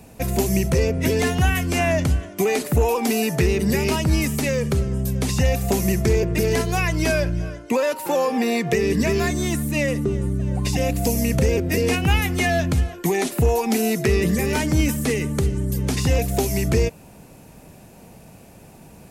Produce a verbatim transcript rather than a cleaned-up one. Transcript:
For me baby, twerk for me baby, shake for me baby, twerk for me baby, shake for me baby, twerk for me baby, shake for me baby.